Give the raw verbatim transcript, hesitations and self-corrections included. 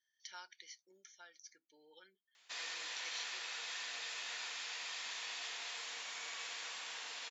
Tag des Unfalls geboren,